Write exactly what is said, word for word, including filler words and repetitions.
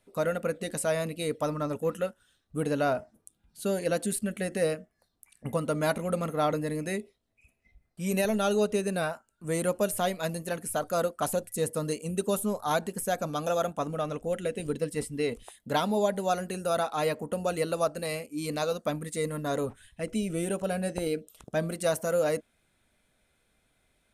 Corona ప్రత్యేక సాయానికి పదమూడు వందల కోట్లు విడుదల. సో ఇలా చూసినట్లయితే కొంత మ్యాటర్ కూడా మనకు రావడం జరిగింది. ఈ నెల నాలుగవ తేదీన వెయ్యి రూపాయల సాయం అందించడానికి సర్కారు కసరత్తు చేస్తోంది. ఇందుకోసం ఆర్థిక శాఖ మంగళవారం పదమూడు వందల కోట్లు అయితే విడుదల చేసింది. గ్రామ వార్డు వాలంటీర్ల ద్వారా ఆయా కుటుంబాలు ఇళ్ల వద్దనే ఈ నగదు పంపిణీ చేయనున్నారు. అయితే ఈ వెయ్యి రూపాయలు అనేది పంపిణీ చేస్తారు. అయితే